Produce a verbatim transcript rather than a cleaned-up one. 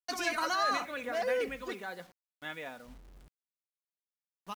मेरे को मिल गया, डैडी मेरे को मिल गया, आजा मैं भी आ रहा हूँ।